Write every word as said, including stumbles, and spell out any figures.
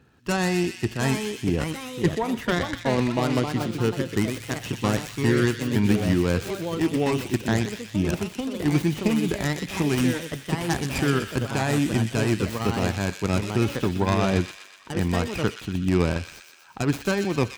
Day, it ain't here. If one track on My Monkeys and Perfect Beats captured my experience in the U S, it was It Ain't Here. It was intended actually to capture a day in Davis that I had when I first arrived in my trip to the U S. I was staying with a